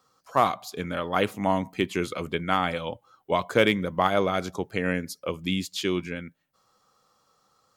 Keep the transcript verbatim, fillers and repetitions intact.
props in their lifelong pictures of denial while cutting the biological parents of these children